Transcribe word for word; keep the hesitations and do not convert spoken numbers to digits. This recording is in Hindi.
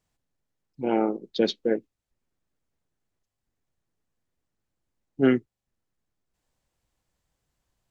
हाँ, चेस्ट पे। हम्म।